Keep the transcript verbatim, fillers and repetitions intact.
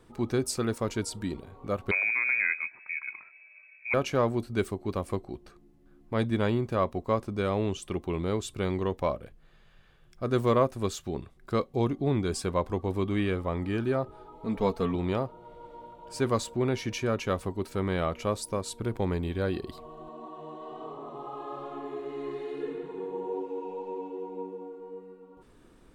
Puteți să le faceți bine, dar pe ceea ce a avut de făcut a făcut. Mai dinainte a apucat de a uns trupul meu spre îngropare. Adevărat vă spun că oriunde se va propovădui Evanghelia, în toată lumea, se va spune și ceea ce a făcut femeia aceasta spre pomenirea ei.